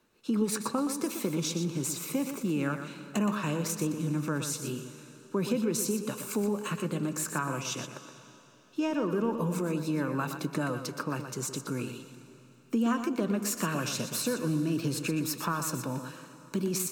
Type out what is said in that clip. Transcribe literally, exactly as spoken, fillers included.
He was close to finishing his fifth year at Ohio State University, where he'd received a full academic scholarship. He had a little over a year left to go to collect his degree. The academic scholarship certainly made his dreams possible, but he